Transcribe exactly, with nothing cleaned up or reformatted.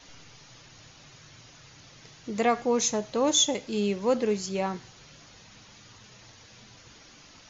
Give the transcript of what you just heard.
дракоша тоша и его друзья